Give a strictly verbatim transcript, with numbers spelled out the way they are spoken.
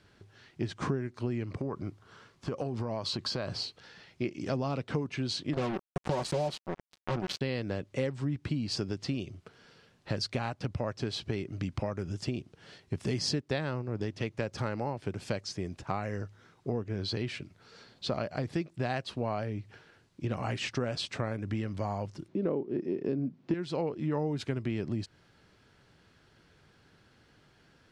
is critically important to overall success. A lot of coaches, you know, across all sports understand that every piece of the team has got to participate and be part of the team. If they sit down or they take that time off, it affects the entire organization. So I, I think that's why, you know, I stress trying to be involved. You know, and there's all, you're always going to be at least